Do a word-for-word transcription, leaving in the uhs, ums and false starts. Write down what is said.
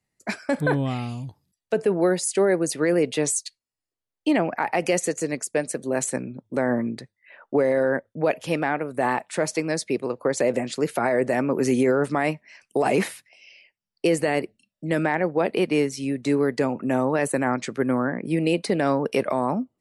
Wow. But the worst story was really just, you know, I, I guess it's an expensive lesson learned, where what came out of that, trusting those people, of course, I eventually fired them. It was a year of my life, is that no matter what it is you do or don't know as an entrepreneur, you need to know it all.